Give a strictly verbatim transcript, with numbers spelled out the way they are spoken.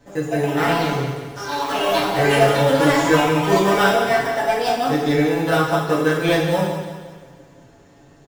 setengah eh construcción pulmonar que tienen un gran factor de riesgo